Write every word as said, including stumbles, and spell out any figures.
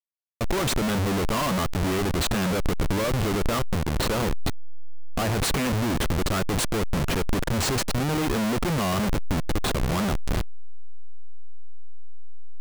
Affords the men who look on not to be able to stand up with the gloves or without them themselves. I have scant use for the type of sportsmanship which consists merely in looking on at the feet of someone else.